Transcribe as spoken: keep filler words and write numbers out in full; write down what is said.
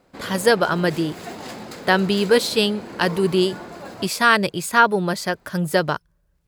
ꯊꯥꯖꯕ ꯑꯃꯗꯤ ꯇꯝꯕꯤꯕꯁꯤꯡ ꯑꯗꯨꯗꯤ ꯏꯁꯥꯅ ꯏꯁꯥꯕꯨ ꯃꯁꯛ ꯈꯪꯖꯕ,